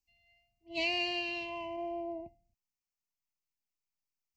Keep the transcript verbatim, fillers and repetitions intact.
Meow.